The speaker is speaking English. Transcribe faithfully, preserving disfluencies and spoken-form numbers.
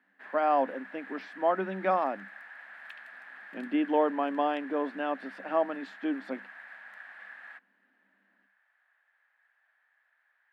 proud and think we're smarter than God. Indeed, Lord, my mind goes now to how many students like